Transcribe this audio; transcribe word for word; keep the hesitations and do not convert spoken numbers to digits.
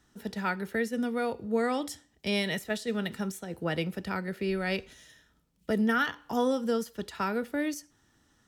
photographers in the ro- world, and especially when it comes to like wedding photography, right? But not all of those photographers